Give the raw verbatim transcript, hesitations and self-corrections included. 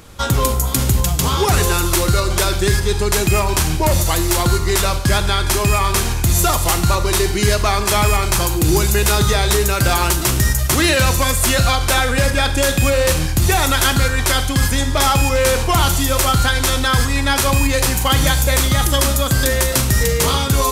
Wine and go down, girl, take it to the ground. But for you a wicked up cannot go wrong. Soft and bubbly be a bangaran. Come hold me now, girl, in a dance. We up and stay up, the Arabia take way. Ghana, America to Zimbabwe. Party over time and now we not go wait. If I get then yes, I will go stay.